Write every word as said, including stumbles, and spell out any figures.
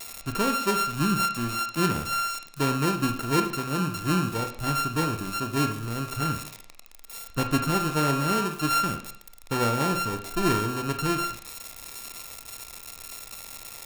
Because this youth is in us, there may be great and undreamed of possibilities awaiting mankind. But because of our line of descent, there are also clear limitations.